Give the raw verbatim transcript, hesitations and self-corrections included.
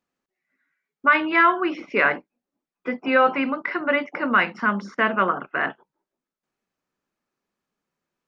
Mae'n iawn weithiau, dydy o ddim yn cymryd cymaint o amser fel arfer.